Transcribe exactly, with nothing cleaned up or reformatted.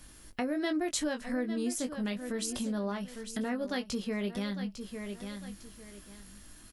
I remember to have heard music when I first came to life, and I would like to hear it again.